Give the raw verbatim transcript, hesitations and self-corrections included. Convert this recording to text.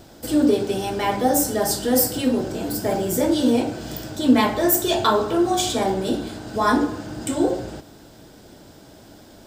क्यों देते हैं, मेटल्स लस्ट्रस क्यों होते हैं? उसका रीज़न ये है कि मेटल्स के आउटर मोस्ट शेल में वन टू